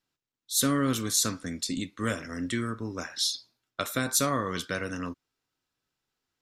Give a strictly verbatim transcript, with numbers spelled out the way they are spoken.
Sorrows with something to eat bread are endurable less. A fat sorrow is better than a